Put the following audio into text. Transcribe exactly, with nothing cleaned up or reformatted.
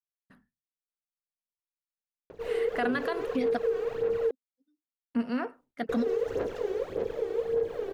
Karena kan Ya, tapi mm-mm, kan kamu